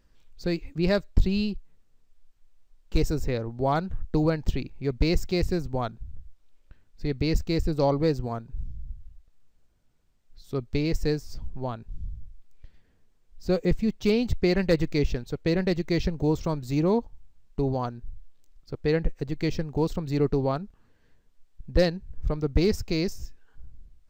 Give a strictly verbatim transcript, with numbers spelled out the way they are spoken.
So we have three cases here, one, two and three. Your base case is one. So your base case is always one. So base is one. So if you change parent education, so parent education goes from zero to one. So parent education goes from zero to one. Then from the base case,